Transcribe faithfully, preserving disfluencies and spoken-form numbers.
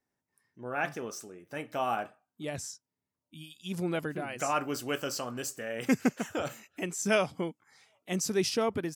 Miraculously. Thank God. Yes. E- evil never dies. God was with us on this day. and so and so they show up at his